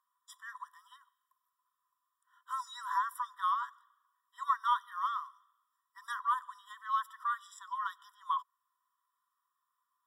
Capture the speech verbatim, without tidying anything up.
Spirit within you, whom you have from God. You are not your own. Isn't that right? When you gave your life to Christ, you said, Lord, I give you my